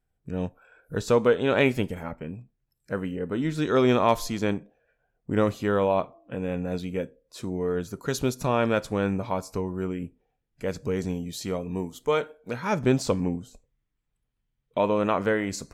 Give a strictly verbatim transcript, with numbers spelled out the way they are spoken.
you know, or so. But, you know, anything can happen every year. But usually early in the off season, we don't hear a lot. And then as we get towards the Christmas time, that's when the hot stove really gets blazing and you see all the moves. But there have been some moves, although they're not very